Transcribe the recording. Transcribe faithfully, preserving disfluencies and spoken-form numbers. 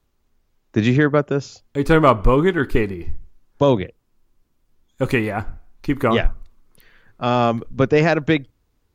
Did you hear about this? Are you talking about Bogut or Katie? Bogut. Okay, yeah. Keep going. Yeah. Um, but they had a big